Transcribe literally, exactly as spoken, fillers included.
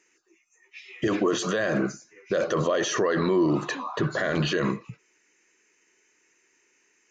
It was then that the Viceroy moved to Panjim.